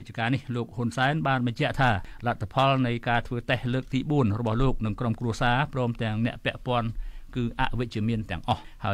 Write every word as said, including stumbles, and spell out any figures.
จากการนี้ลูกหุ่นซ้ายบานมาเจาะท่าลัตพอลในการถือแต่เลือกที่บุญระบบลูกหนึ่งกรมครัวซาพร้อมแต่งเนี่ยแปะปอนคืออวิจิเมียนแต่งอ๋อ